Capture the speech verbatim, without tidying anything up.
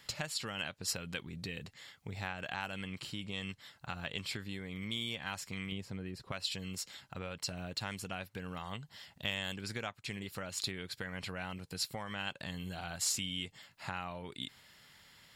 test run episode that we did. We had Adam and Keegan uh, interviewing me, asking me some of these questions about uh, times that I've been wrong, and it was a good opportunity for us to experiment around with this format and uh, see how... E-